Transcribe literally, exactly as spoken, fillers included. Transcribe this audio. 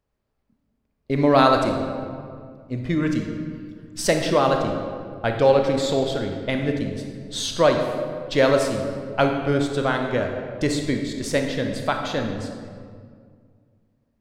immorality, impurity, sensuality, idolatry, sorcery, enmities, strife, jealousy, outbursts of anger, disputes, dissensions, factions,